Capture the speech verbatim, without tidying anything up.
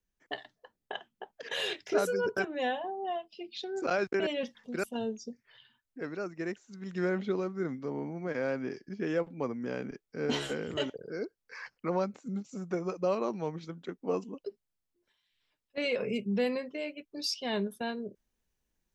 Sadece Kızmadım ya. Yani fikrimi sadece belirttim biraz sadece. ya biraz gereksiz bilgi vermiş olabilirim, tamam, ama yani şey yapmadım yani. Ee, böyle e, romantizmsiz de da- davranmamıştım çok fazla. Hey, Venedik'e gitmişken sen